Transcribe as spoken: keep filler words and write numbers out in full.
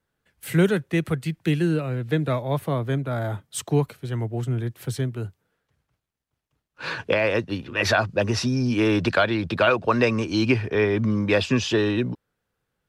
Flytter det på dit billede, og hvem der er offer, og hvem der er skurk, hvis jeg må bruge sådan lidt forsimplet? Ja, altså, man kan sige, det gør, det, det gør jo grundlæggende ikke. Jeg synes,